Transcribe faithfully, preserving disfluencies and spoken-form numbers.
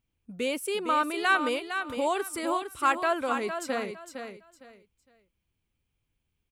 बेसी मामिलामे ठोढ़ सेहो फाटल रहैत छै।